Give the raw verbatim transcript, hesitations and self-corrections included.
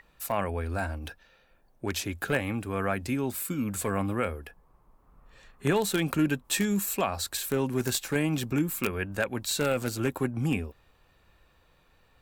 faraway land, which he claimed were ideal food for on the road. He also included two flasks filled with a strange blue fluid that would serve as liquid meal.